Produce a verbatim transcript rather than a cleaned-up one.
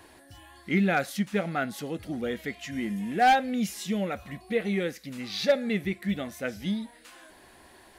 Et là, Superman se retrouve à effectuer la mission la plus périlleuse qu'il n'ait jamais vécue dans sa vie.